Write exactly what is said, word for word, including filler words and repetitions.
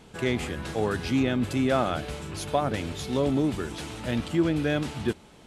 or G M T I, spotting slow movers and cueing them